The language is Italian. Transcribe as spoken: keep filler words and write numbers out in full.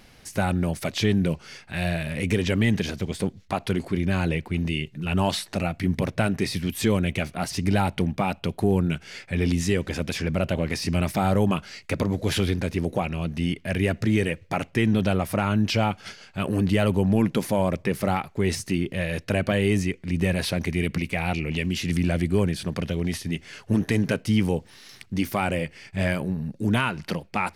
stanno facendo eh, egregiamente. C'è stato questo patto del Quirinale, quindi la nostra più importante istituzione che ha, ha siglato un patto con eh, l'Eliseo, che è stata celebrata qualche settimana fa a Roma, che è proprio questo tentativo qua, no? Di riaprire, partendo dalla Francia, eh, un dialogo molto forte fra questi eh, tre paesi. L'idea adesso è anche di replicarlo. Gli amici di Villa Vigoni sono protagonisti di un tentativo di fare eh, un, un altro patto